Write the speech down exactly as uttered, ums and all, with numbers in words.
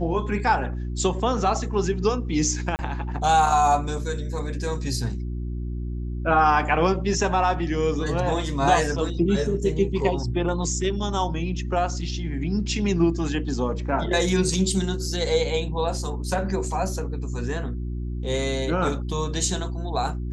outro. E, cara, sou fãzaço, inclusive, do One Piece. Ah, meu anime favorito é One Piece, velho. Ah, cara, One Piece é maravilhoso, é, não é? Bom demais, Nossa, é bom demais. Você tem que ficar como. esperando semanalmente pra assistir vinte minutos de episódio, cara. E aí os vinte minutos é, é, é enrolação. Sabe o que eu faço? Sabe o que eu tô fazendo? É, ah. Eu tô deixando acumular.